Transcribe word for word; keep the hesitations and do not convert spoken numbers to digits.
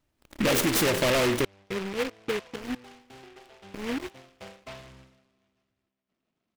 Mas o que você ia falar aí?